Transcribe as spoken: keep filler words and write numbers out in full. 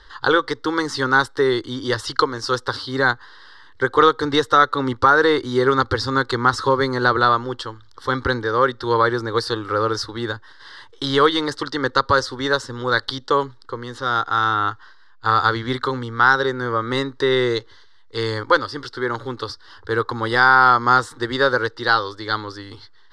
Algo que tú mencionaste y, y así comenzó esta gira. Recuerdo que un día estaba con mi padre y era una persona que más joven, él hablaba mucho. Fue emprendedor y tuvo varios negocios alrededor de su vida. Y hoy en esta última etapa de su vida se muda a Quito, comienza a, a, a vivir con mi madre nuevamente. Eh, bueno, siempre estuvieron juntos, pero como ya más de vida de retirados, digamos. Y